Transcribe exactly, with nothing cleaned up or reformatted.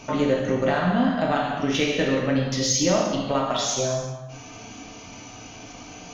de programa, avantprojecte d'urbanització i pla parcial.